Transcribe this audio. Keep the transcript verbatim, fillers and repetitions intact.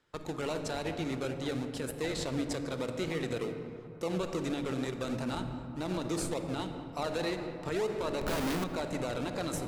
ಹಕ್ಕುಗಳ ಚಾರಿಟಿ ಲಿಬರ್ಟಿಯ ಮುಖ್ಯಸ್ಥೆ ಶಮಿ ಚಕ್ರವರ್ತಿ ಹೇಳಿದರು. ತೊಂಬತ್ತು ದಿನಗಳು ನಿರ್ಬಂಧನ ನಮ್ಮ ದುಸ್ವಪ್ನ, ಆದರೆ ಭಯೋತ್ಪಾದಕ ನೇಮಕಾತಿದಾರನ ಕನಸು.